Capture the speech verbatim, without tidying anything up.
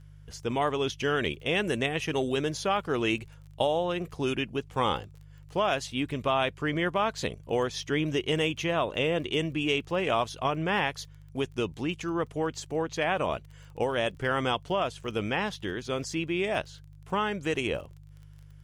The Marvelous Journey, and the National Women's Soccer League, all included with Prime. Plus, you can buy Premier Boxing or stream the N H L and N B A playoffs on Max with the Bleacher Report Sports add-on, or add Paramount Plus for the Masters on C B S. Prime Video.